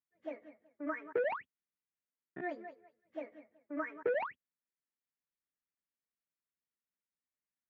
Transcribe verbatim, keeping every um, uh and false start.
two, one. Three, two, one.